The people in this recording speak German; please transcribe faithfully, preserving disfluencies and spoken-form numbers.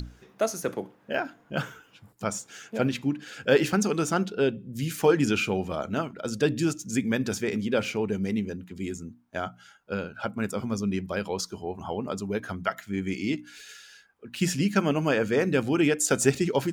Das ist der Punkt. Ja, ja. Passt. Ja. Fand ich gut. Äh, ich fand es auch interessant, äh, wie voll diese Show war. Ne? Also da, dieses Segment, das wäre in jeder Show der Main Event gewesen. Ja? Äh, hat man jetzt auch immer so nebenbei rausgehauen. Also Welcome Back W W E. Keith Lee kann man nochmal erwähnen, der wurde jetzt tatsächlich offiziell